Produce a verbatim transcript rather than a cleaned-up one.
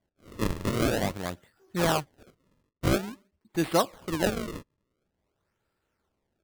Gelijk. Ja. Het is dat, voor de